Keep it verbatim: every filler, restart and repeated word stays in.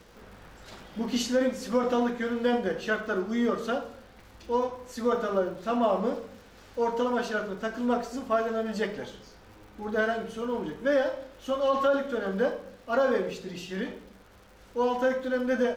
Bu kişilerin sigortalılık yönünden de şartları uyuyorsa o sigortaların tamamı ortalama şartına takılmaksızın faydalanabilecekler. Burada herhangi bir sorun olmayacak. Veya son altı aylık dönemde ara vermiştir iş yeri. O altı aylık dönemde de